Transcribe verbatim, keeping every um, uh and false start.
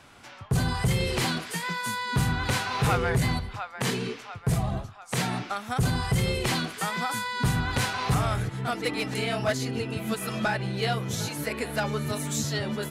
Hover, hover, hover, uh-huh, uh-huh. Uh, I'm thinking damn why she leave me for somebody else. She said cause I was on some shit with